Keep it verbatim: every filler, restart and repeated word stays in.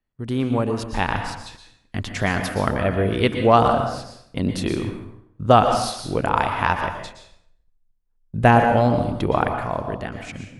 redeem what is past, and to transform every it was into thus would I have it. That only do I call redemption.